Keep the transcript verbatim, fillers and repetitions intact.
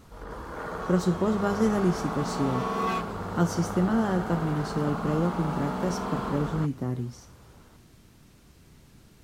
Pressupost base de licitació: el sistema de determinació del preu de contractes per preus unitaris.